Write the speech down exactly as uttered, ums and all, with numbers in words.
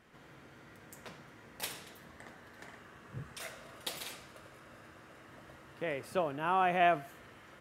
Okay, so now I have